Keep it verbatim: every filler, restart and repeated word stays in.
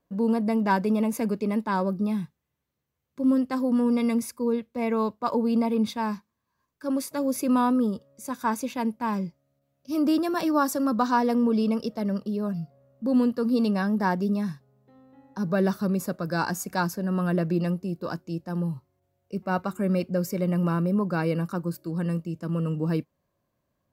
Bungad ng daddy niya nang sagutin ang tawag niya. Pumunta ho muna ng school pero pauwi na rin siya. Kamusta ho si Mommy, saka si Chantal? Hindi niya maiwasang mabahalang muli ng itanong iyon. Bumuntong hininga ang daddy niya. Abala kami sa pag-aasikaso ng mga labi ng tito at tita mo. Ipapakremate daw sila ng mami mo gaya ng kagustuhan ng tita mo nung buhay.